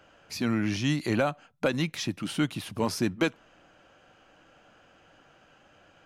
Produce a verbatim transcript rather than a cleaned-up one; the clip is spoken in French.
vaccinologie, et là, panique chez tous ceux qui se pensaient bêtes